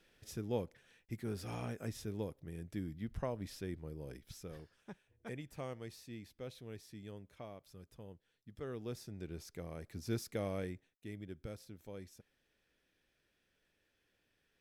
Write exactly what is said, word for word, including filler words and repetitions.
I said, look, he goes, oh, I, I said, look, man, dude, you probably saved my life. So anytime I see, especially when I see young cops, and I tell them, you better listen to this guy because this guy gave me the best advice.